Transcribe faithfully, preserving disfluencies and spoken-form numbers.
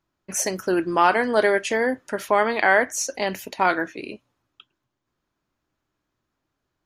His interests include modern literature, performing arts, and photography.